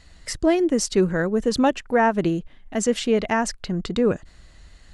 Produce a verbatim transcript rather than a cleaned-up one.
explained this to her with as much gravity as if she had asked him to do it.